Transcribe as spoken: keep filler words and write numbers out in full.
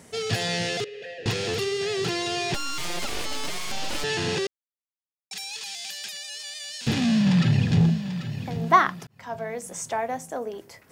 And that covers the Stardust Elite.